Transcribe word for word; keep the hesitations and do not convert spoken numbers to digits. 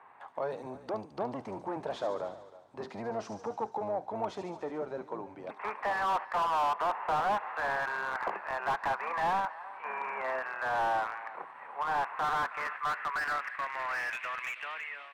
¿Dónde te encuentras ahora? Descríbenos un poco cómo, cómo es el interior del Columbia. Aquí tenemos como dos salas, el, la cabina y el, uh, una sala que es más o menos como el dormitorio.